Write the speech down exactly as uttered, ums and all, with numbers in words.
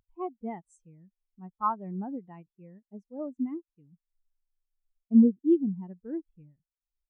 I had deaths here. My father and mother died here, as well as Matthew. And we've even had a birth here.